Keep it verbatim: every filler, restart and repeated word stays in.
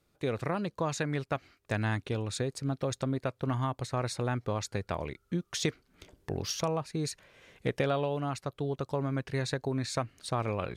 Tiedot rannikkoasemilta. Tänään kello seitsemäntoista mitattuna Haapasaaressa lämpöasteita oli yksi. Plussalla siis. Etelä-lounaasta tuulta kolme metriä sekunnissa. Saarella oli